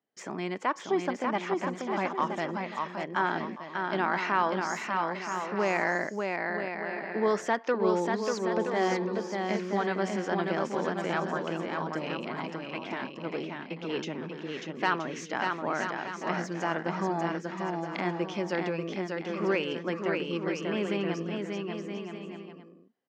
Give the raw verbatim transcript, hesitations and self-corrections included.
recently, and it's actually something that happens quite often, quite often um, um, in our house, in our house, where where we'll set the rules, set the rules, but then, but then if one of us is unavailable, let's say I'm working all day and I, I can't really engage in family stuff, or my husband's out of the home, and the kids are doing kids are doing great, like their behavior is amazing, amazing, amazing.